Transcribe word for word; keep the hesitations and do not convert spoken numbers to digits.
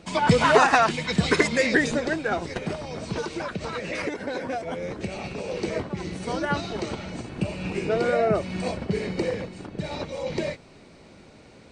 They reached the window. Slow down for it. No, no, no, no.